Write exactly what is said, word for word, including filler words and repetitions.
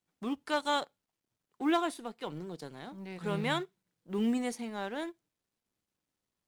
물가가 올라갈 수밖에 없는 거잖아요. 네네. 그러면 농민의 생활은